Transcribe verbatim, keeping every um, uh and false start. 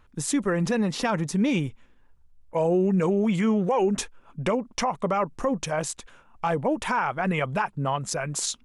the superintendent shouted to me. "Oh, no, you won't. Don't talk about protest. I won't have any of that nonsense."